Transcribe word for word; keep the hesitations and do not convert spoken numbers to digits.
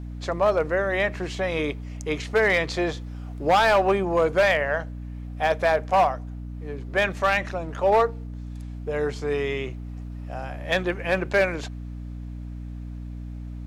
some other very interesting experiences while we were there at that park. There's Ben Franklin Court. There's the uh, Independence